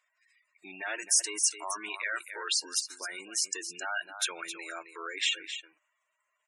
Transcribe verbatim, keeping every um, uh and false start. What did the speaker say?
United States Army Air Force's planes did not join the operation.